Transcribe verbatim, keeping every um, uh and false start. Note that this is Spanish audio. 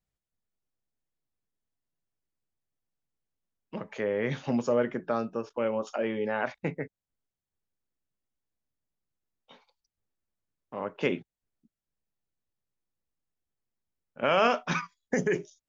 Ok, vamos a ver qué tantos podemos adivinar. Ok. Ah,